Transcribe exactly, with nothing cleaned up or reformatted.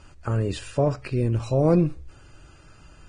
And he's fucking horn.